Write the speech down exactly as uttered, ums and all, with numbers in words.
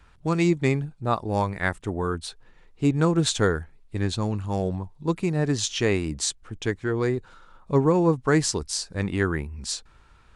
One evening, not long afterwards, he noticed her in his own home looking at his jades, particularly a row of bracelets and earrings.